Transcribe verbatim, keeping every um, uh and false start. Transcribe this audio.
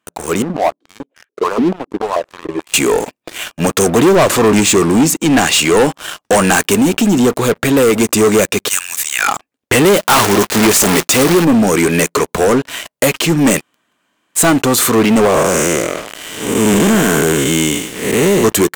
kũhoria mwaki ũrĩa mũtugo wa bũrũri ũcio. Mũtongoria wa bũrũri ũcio Luiz Inacio onake nĩekinyirie kũhe Pele gĩtĩo gĩake kĩa mũthia. Pele ahurũkirio Cementerio Memorial Necropole Ecumen Santos bũrũri-inĩ wa